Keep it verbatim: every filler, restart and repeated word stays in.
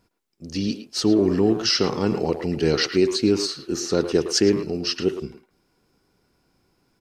Die zoologische Einordnung der Spezies ist seit Jahrzehnten umstritten.